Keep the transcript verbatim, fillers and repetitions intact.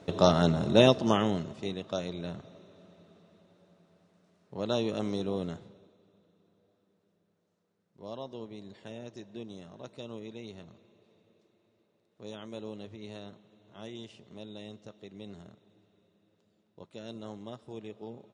لقاءنا، لا يطمعون في لقاء الله ولا يؤملونه، ورضوا بالحياة الدنيا، ركنوا إليها ويعملون فيها عيش من لا ينتقل منها، وكأنهم ما خلقوا